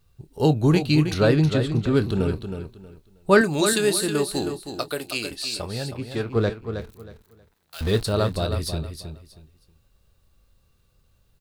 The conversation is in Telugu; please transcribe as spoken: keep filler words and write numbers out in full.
ఓ గుడికి డ్రైవింగ్ చేసుకుంటూ వెళ్తున్నాను. వాళ్ళు మూసివేసే లోపు అక్కడికి సమయానికి చేరుకోలేకపోలే. అదే చాలా బాధేసింది.